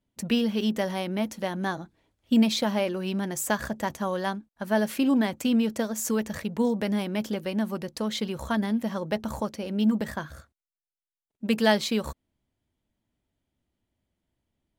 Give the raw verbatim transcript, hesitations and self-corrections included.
טביל העיד על האמת ואמר, הנה שהאלוהים הנשא חטאת העולם, אבל אפילו מעטים יותר עשו את החיבור בין האמת לבין עבודתו של יוחנן והרבה פחות האמינו בכך. בגלל שיוחנן